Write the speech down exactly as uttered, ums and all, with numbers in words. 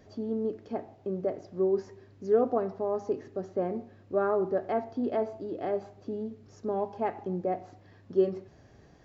T Mid-Cap Index rose zero point four six percent, while the F T S E S T Small Cap Index gained